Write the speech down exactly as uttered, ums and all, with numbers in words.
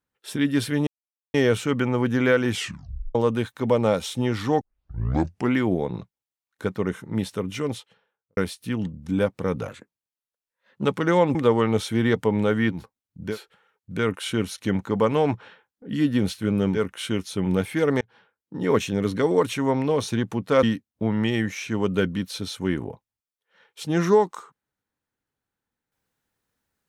Среди свиней особенно выделялись молодых кабана Снежок и Наполеон, которых мистер Джонс растил для продажи. Наполеон довольно свирепым на вид беркширским кабаном, единственным беркширцем на ферме, не очень разговорчивым, но с репутацией умеющего добиться своего. Снежок